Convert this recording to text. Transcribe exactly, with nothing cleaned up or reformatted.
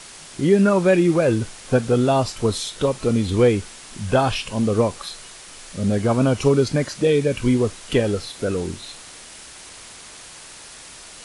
You know very well that the last was stopped on his way, dashed on the rocks, and the governor told us next day that we were careless fellows.